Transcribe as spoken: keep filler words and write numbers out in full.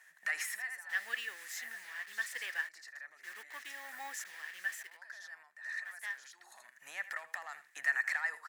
名残を惜しむもありますれば、喜びを申すもありまする。また、nije propala i da na kraju